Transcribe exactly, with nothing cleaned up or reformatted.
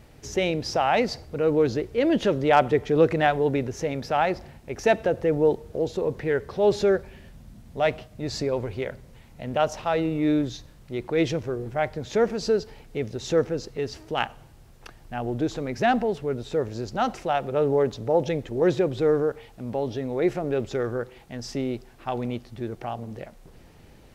same size. In other words, the image of the object you're looking at will be the same size, except that they will also appear closer, like you see over here. And that's how you use the equation for refracting surfaces if the surface is flat. Now we'll do some examples where the surface is not flat, but in other words, bulging towards the observer and bulging away from the observer, and see how we need to do the problem there.